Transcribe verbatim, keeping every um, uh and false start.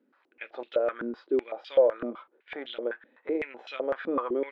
ett sånt där med stora salar fyllda med ensamma föremål